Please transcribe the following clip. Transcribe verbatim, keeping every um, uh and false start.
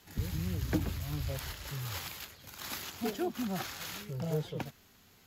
你这不吧？